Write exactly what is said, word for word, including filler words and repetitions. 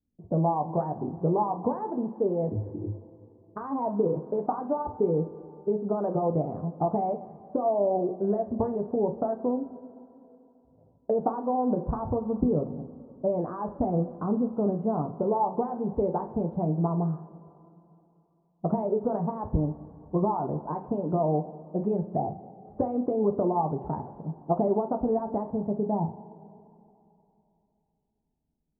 The law of gravity. The law of gravity says, I have this. If I drop this, it's going to go down, okay? So let's bring it full circle. If I go on the top of a building and I say, I'm just going to jump, the law of gravity says I can't change my mind. Okay, it's going to happen regardless. I can't go against that. Same thing with the law of attraction. Okay, once I put it out there, I can't take it back.